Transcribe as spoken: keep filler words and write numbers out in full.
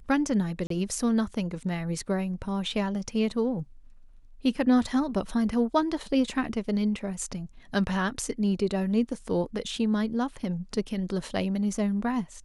Brandon, I believe, saw nothing of Mary's growing partiality at all. He could not help but find her wonderfully attractive and interesting, and perhaps it needed only the thought that she might love him to kindle a flame in his own breast.